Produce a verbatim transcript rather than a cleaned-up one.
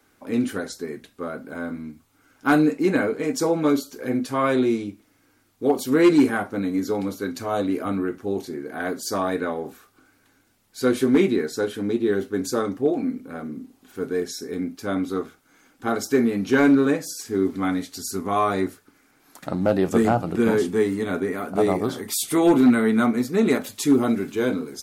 interested, but um, and you know, it's almost entirely what's really happening is almost entirely unreported outside of social media. Social media has been so important um, for this in terms of Palestinian journalists who've managed to survive, and many of them the, haven't. Of the, course, the you know the, uh, the extraordinary number. It's nearly up to two hundred journalists